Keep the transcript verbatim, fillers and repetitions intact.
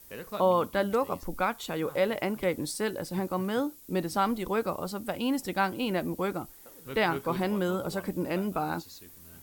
Og der lukker Pogačar jo alle angrebene selv. Altså han går med med det samme, de rykker, og så hver eneste gang en af dem rykker, der går han med, og så kan den anden bare